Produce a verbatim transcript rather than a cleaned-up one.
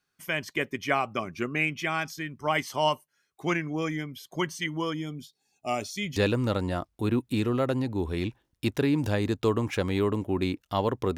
defense get the job done. Jermaine Johnson, Bryce Huff, Quinnen Williams, Quincy Williams, uh, C J ജലം നിറഞ്ഞ ഒരു ഇരുളടഞ്ഞ ഗുഹയിൽ ഇത്രയും ധൈര്യത്തോടും ക്ഷമയോടും കൂടി അവർ